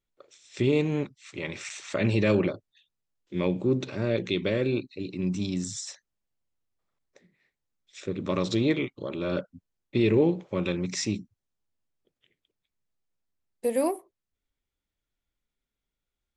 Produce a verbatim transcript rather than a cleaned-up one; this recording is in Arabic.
فين يعني في انهي دولة موجود آه، جبال الانديز؟ في البرازيل ولا بيرو ولا المكسيك؟ برو.